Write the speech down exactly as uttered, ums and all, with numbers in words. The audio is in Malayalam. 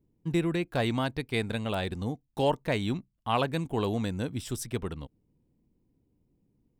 പാണ്ഡ്യരുടെ കൈമാറ്റ കേന്ദ്രങ്ങളായിരുന്നു കോർക്കൈയും അളഗൻകുളവും എന്ന് വിശ്വസിക്കപ്പെടുന്നു.